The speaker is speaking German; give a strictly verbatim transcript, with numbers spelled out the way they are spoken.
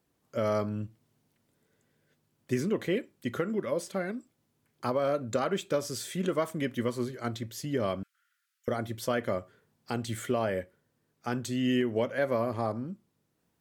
Ähm, die sind okay, die können gut austeilen, aber dadurch, dass es viele Waffen gibt, die was weiß ich, Anti-Psi haben, oder Anti-Psyker, Anti-Fly, Anti-Whatever haben,